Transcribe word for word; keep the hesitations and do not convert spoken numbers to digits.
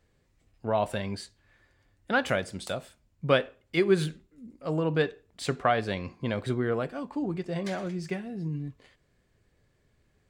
raw things. And I tried some stuff, but it was a little bit surprising, you know, because we were like, oh, cool, we get to hang out with these guys. And